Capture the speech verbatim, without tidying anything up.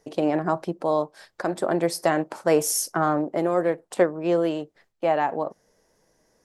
and how people come to understand place um, in order to really get at what